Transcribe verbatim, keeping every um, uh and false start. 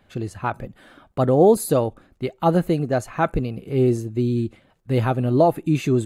actually has happened. But also the other thing that's happening is the they're having a lot of issues